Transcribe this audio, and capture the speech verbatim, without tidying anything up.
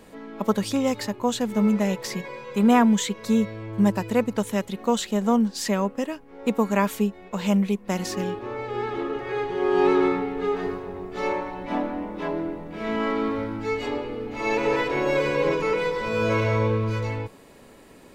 Από το χίλια εξακόσια εβδομήντα έξι, τη νέα μουσική που μετατρέπει το θεατρικό σχεδόν σε όπερα, υπογράφει ο Henry Purcell.